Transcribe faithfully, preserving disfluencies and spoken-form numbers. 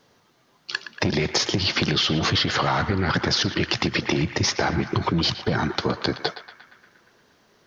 Die letztlich philosophische Frage nach der Subjektivität ist damit noch nicht beantwortet.